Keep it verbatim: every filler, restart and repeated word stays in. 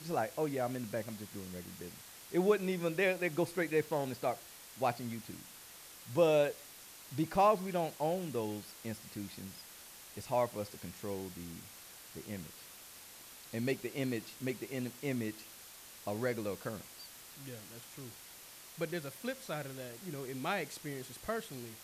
It's like, oh, yeah, I'm in the back. I'm just doing regular business. It wouldn't even, they'd go straight to their phone and start watching YouTube. But because we don't own those institutions, it's hard for us to control the, the image and make the image, make the in, image a regular occurrence. Yeah, that's true. But there's a flip side of that. You know, in my experiences personally,